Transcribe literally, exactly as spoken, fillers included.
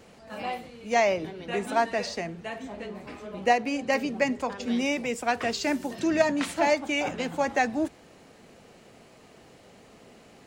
Yael, Bezrat Hashem. David, David Ben Fortuné, Bezrat Hashem, pour tout le Ham Israël qui est Refuat Hagouf.